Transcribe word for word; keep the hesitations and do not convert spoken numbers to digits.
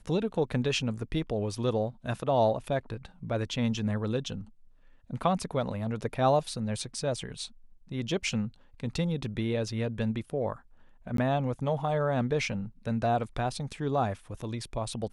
The political condition of the people was little, if at all, affected by the change in their religion, and consequently under the caliphs and their successors, the Egyptian continued to be as he had been before, a man with no higher ambition than that of passing through life with the least possible